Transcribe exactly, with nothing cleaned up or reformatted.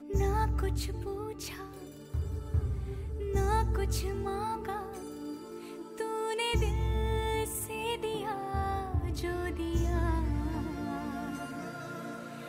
ना कुछ पूछा ना कुछ मांगा, तूने दिल से दिया जो दिया।